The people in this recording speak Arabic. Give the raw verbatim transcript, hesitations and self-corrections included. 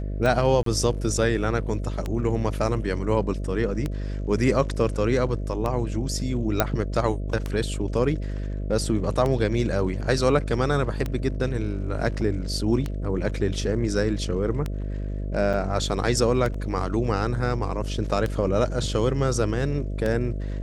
لأ، هو بالضبط زي اللي أنا كنت هاقوله، هُم فعلًا بيعملوها بالطريقة دي، ودي أكتر طريقة بتطلّعه juicy واللحم بتاعه كده فريش وطري، بس ويبقى طعمه جميل أوي. عايز أقول لك كمان أنا باحب جدًا الأكل السوري أو الأكل الشامي زي الشاورما، آآ عشان عايز أقول لك معلومة عنها ما أعرفش أنت عارفها والّا لأ، الشاورما زمان كان